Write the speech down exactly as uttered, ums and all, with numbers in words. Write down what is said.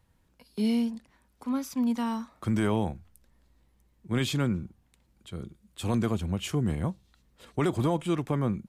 예, 고맙습니다. 근데요, 은혜 씨는 저, 저런 데가 정말 처음이에요? 원래 고등학교 졸업하면